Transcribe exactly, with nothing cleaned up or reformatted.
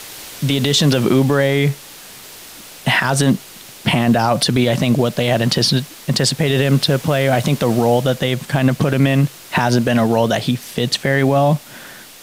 the additions of Oubre hasn't panned out to be, I think, what they had antici- anticipated him to play. I think the role that they've kind of put him in hasn't been a role that he fits very well.